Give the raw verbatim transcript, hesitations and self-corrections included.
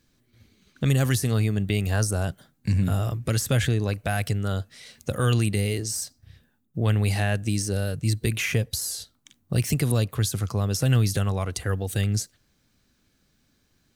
I mean, every single human being has that. Mm-hmm. Uh, but especially like back in the, the early days when we had these uh, these big ships. Like think of like Christopher Columbus. I know he's done a lot of terrible things.